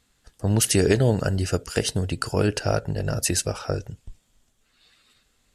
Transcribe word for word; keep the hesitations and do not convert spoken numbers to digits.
Man muss die Erinnerung an die Verbrechen und die Gräueltaten der Nazis wachhalten.